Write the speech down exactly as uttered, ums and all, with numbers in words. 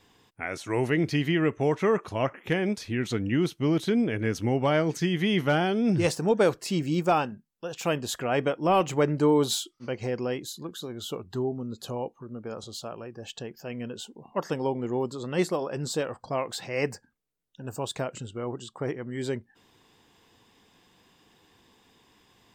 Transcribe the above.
As roving T V reporter Clark Kent hears a news bulletin in his mobile T V van. Yes, the mobile T V van. Let's try and describe it. Large windows, big headlights. Looks like a sort of dome on the top, or maybe that's a satellite dish type thing, and it's hurtling along the road. There's a nice little insert of Clark's head in the first caption as well, which is quite amusing.